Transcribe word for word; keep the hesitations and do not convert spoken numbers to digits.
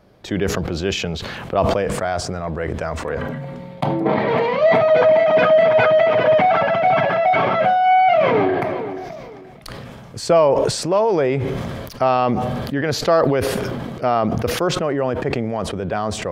two different positions, but I'll play it fast and then I'll break it down for you. So slowly, um, you're going to start with um, the first note you're only picking once with a downstroke.